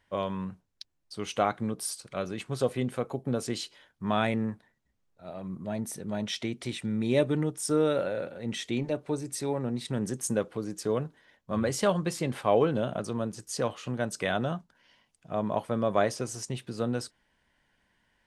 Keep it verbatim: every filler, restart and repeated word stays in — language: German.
ähm, so stark nutzt. Also ich muss auf jeden Fall gucken, dass ich mein, ähm, mein, mein Stehtisch mehr benutze, äh, in stehender Position und nicht nur in sitzender Position. Weil man ist ja auch ein bisschen faul, ne? Also man sitzt ja auch schon ganz gerne, ähm, auch wenn man weiß, dass es nicht besonders